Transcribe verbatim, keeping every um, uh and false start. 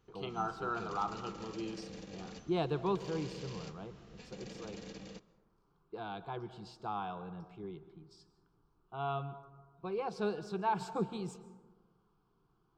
King Arthur and the Robin Hood movies. Yeah. Yeah, they're both very similar, right? It's, it's like uh, Guy Ritchie's style in a period piece. Um, but yeah, so so now so he's